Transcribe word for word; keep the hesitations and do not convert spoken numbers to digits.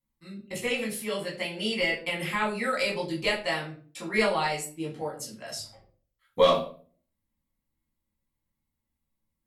if they even feel that they need it, and how you're able to get them to realize the importance of this. Well,